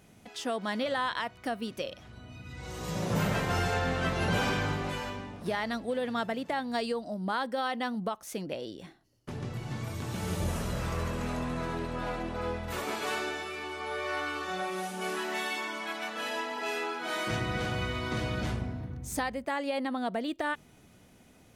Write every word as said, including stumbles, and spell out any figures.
Metro Manila at Cavite. Yan ang ulo ng mga balita ngayong umaga ng Boxing Day. Sa detalye ng mga balita,